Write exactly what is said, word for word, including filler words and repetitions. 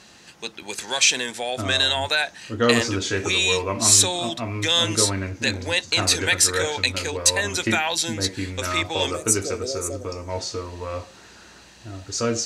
with with Russian involvement um, and all that. Regardless and of the shape we of the world, I'm, I'm, sold I'm, I'm, guns I'm going in, that in went into Mexico and killed well. tens of thousands making, of people. Uh, physics episodes, but I'm also, uh, you know, besides